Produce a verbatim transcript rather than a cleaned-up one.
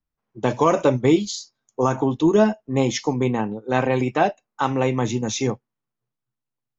D'acord amb ells, la cultura neix combinant la realitat amb la imaginació.